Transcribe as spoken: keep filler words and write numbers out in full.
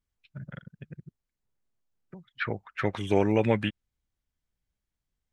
Çok çok zorlama bir